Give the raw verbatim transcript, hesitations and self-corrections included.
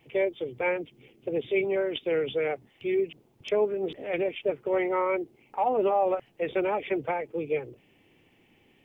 kids and bands for the seniors. There's a huge children's initiative going on. All in all, it's an action-packed weekend.